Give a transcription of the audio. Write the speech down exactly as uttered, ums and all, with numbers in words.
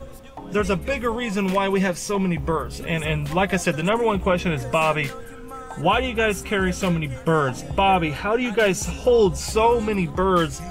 there's a bigger reason why we have so many birds. And, and like I said, the number one question is, Bobby, why do you guys carry so many birds? Bobby, how do you guys hold so many birds